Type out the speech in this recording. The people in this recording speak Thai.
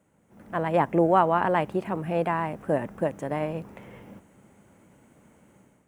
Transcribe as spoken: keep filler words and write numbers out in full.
อะไรอยากรู้ว่าว่าอะไรที่ทำให้ได้เผื่อเผื่อจะได้